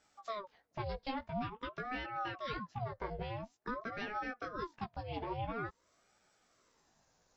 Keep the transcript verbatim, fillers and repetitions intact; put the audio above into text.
O sea, yo quiero tener que tomar un avión, sino tal vez con tomar un autobús que pudiera ir a